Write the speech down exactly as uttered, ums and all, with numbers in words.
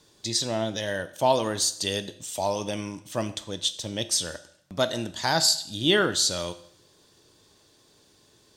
decent amount of their followers did follow them from Twitch to Mixer. But in the past year or so,